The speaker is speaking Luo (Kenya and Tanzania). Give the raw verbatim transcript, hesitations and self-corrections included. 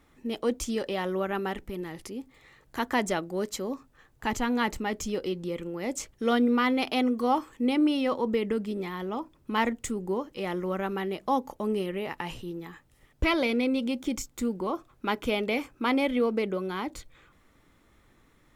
ne otiyo e alwora mar penalty kaka jagocho kata ng'at ma tiyo e dier ng'wech. Lony mane en go ne miyo obedo gi nyalo mar tugo e alwora mane ok ong'ere ahinya. Pele ne nigi kit tugo makende mane riwo bedo ng'at